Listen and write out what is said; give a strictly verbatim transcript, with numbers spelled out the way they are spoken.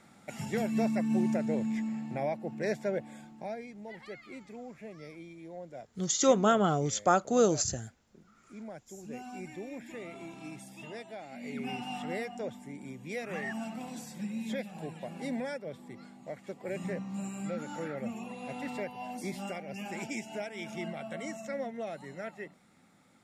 Još dosta puta doći na ovakve predstave, a i moguće i druženje i onda... Ну все, мама, успокоился. Ima tude i duše i, i svega, i svetosti, i vjere, sve skupa, i mladosti. Pa što reče, ne znam koji ono, a ti se i starosti, i starijih ima, da nisu samo mladi, znači...